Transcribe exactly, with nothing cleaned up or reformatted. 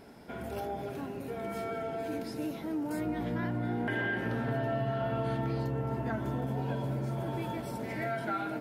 You see him wearing a hat? The biggest church.